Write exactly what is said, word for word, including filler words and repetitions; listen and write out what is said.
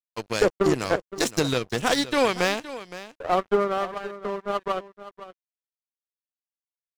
but you know, just a little bit. How you doing, man? I'm doing all right.